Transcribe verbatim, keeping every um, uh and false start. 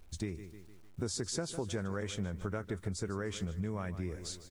D. The successful generation and productive consideration of new ideas.